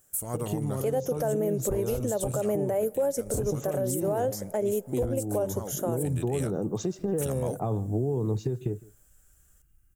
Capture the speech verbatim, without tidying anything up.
Queda totalment prohibit l'abocament d'aigües i productes residuals al llit públic o al subsòl. No sé si è a voi, non so che